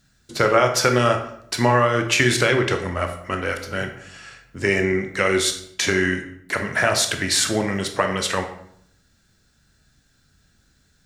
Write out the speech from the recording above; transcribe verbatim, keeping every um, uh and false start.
Taratana tomorrow, Tuesday, we're talking about Monday afternoon, then goes to Government House to be sworn in as Prime Minister on